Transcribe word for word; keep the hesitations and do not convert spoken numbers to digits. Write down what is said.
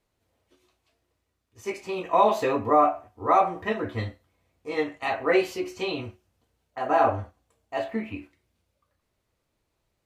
The sixteen also brought Robin Pemberton in at race sixteen at Loudon as crew chief.